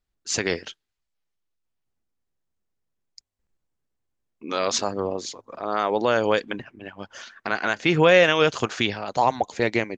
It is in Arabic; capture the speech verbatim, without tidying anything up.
سجاير. لا يا صاحبي بهزر، انا والله هواية من من هواية. انا انا في هوايه ناوي ادخل فيها اتعمق فيها جامد.